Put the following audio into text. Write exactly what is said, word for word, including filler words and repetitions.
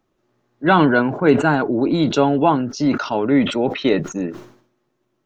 让人会在无意中忘记考虑左撇子。